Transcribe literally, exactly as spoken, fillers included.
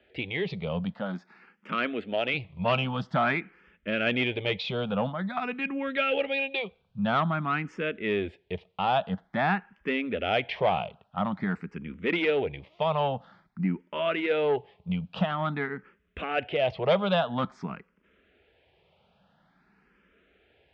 fifteen years ago because time was money, money was tight, and I needed to make sure that, oh my God, it didn't work out. What am I going to do? Now my mindset is if I if that thing that I tried, I don't care if it's a new video, a new funnel, new audio, new calendar, podcast, whatever that looks like,